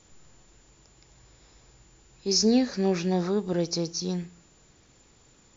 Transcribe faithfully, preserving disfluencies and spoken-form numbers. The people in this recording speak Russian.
из них нужно выбрать один